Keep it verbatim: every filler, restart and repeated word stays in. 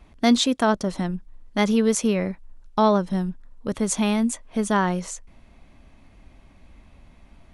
Then she thought of him, that he was here, all of him, with his hands, his eyes,